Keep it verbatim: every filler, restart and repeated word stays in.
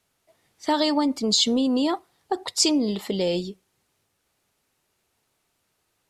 Taɣiwant n cmini akk d tin n leflay.